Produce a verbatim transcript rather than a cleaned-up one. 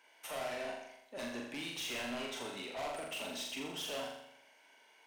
file and the B channel to the upper transducer